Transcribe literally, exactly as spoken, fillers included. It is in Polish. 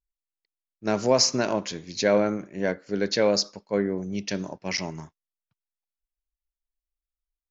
"Na własne oczy widziałem, jak wyleciała z pokoju niczem oparzona."